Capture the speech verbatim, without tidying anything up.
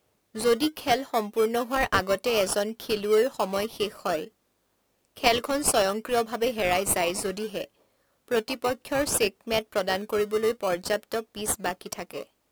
যদি খেল সম্পূৰ্ণ হোৱাৰ আগতে এজন খেলুৱৈৰ সময় শেষ হয়, খেলখন স্বয়ংক্ৰিয়ভাৱে হেৰাই যায় যদিহে প্ৰতিপক্ষৰ চেকমেট প্ৰদান কৰিবলৈ পৰ্যাপ্ত পিচ বাকী থাকে।